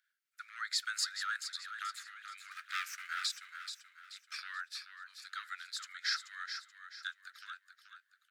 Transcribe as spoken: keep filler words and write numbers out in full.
The more expensive the items on the platform, the more the platform has to part of the governance to make sure that the client